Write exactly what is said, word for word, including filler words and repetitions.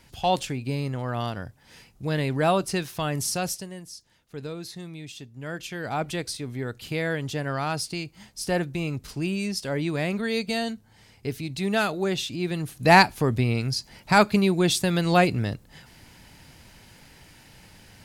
paltry gain or honor. When a relative finds sustenance for those whom you should nurture, objects of your care and generosity, instead of being pleased, are you angry again? If you do not wish even that for beings, how can you wish them enlightenment?